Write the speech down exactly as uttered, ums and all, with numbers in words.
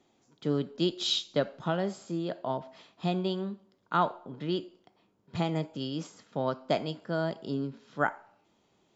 to ditch the policy of handing out grid penalties for technical infract